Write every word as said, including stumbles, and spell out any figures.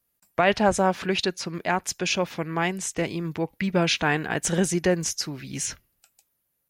Balthasar flüchtet zum Erzbischof von Mainz, der ihm Burg Bieberstein als Residenz zuwies.